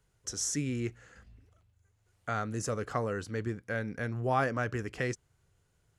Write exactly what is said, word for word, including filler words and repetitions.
to see um, these other colors, maybe, and, and why it might be the case.